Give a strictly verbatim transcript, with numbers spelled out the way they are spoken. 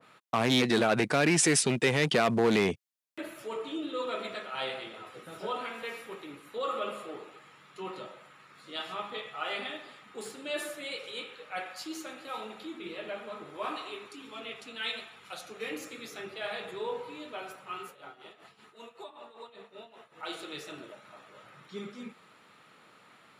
आइए जिलाधिकारी से सुनते हैं क्या बोले। चौदह लोग अभी तक आए हैं यहाँ पे, चार सौ चौदह, चार सौ चौदह टोटल यहाँ पे आए हैं। उसमें से एक अच्छी संख्या उनकी भी है, लगभग एक सौ अस्सी, एक सौ नवासी स्टूडेंट्स की भी संख्या है जो कि राजस्थान से आए हैं। उनको हम लोगों ने होम आइसोलेशन में रखा हुआ है। किन किन